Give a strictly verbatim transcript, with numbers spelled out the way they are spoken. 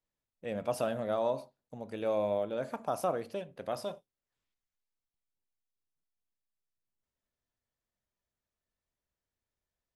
Eh, me pasa lo mismo que a vos, como que lo, lo dejas pasar, ¿viste? ¿Te pasa?